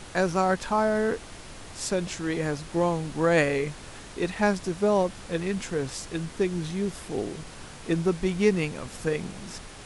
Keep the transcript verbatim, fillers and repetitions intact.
As our entire century has grown gray, it has developed an interest in things youthful, in the beginning of things.